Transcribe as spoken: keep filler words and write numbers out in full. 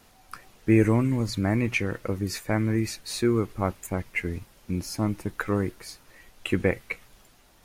Biron was manager of his family's sewer pipe factory in Sainte-Croix, Quebec.